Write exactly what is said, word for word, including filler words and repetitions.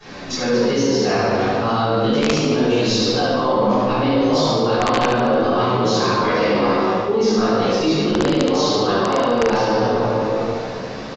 So this is that um, the dating measures uh, gone have made it possible that I know that I can also have a great day in life. All these kind of things, these people have made it possible that I know as well.